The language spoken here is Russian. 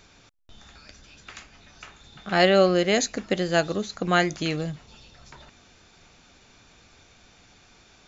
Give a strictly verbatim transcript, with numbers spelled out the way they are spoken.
орел и решка перезагрузка мальдивы